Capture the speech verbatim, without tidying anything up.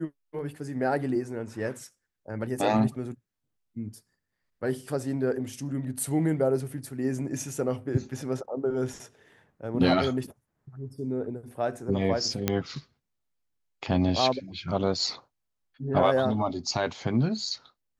habe ich quasi mehr gelesen als jetzt, äh, weil ich jetzt ja. einfach nicht mehr so... Und weil ich quasi in der, im Studium gezwungen werde, so viel zu lesen, ist es dann auch ein bisschen was anderes. Ähm, und ja. habe dann nicht in der, in der Freizeit dann nee, safe. Kenne ich, kenn ich alles. Ja, Aber ja. wenn du mal die Zeit findest,